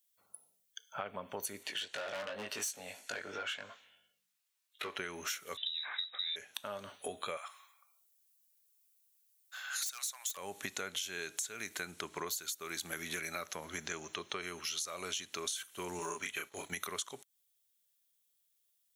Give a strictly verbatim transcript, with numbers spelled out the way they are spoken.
A ak mám pocit, že tá rána netesní, tak ju zašiem. Toto je už ako... Áno. Oka. Chcel som sa opýtať, že celý tento proces, ktorý sme videli na tom videu, toto je už záležitosť, ktorú robíte pod mikroskopom?